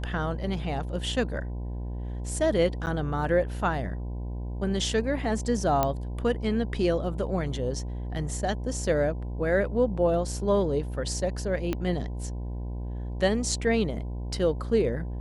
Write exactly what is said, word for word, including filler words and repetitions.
pound and a half of sugar. Set it on a moderate fire. When the sugar has dissolved, put in the peel of the oranges and set the syrup where it will boil slowly for six or eight minutes. Then strain it till clear